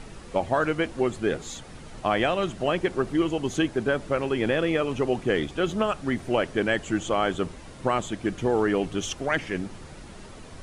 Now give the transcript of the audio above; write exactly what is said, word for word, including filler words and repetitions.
The heart of it was this. Ayala's blanket refusal to seek the death penalty in any eligible case does not reflect an exercise of prosecutorial discretion.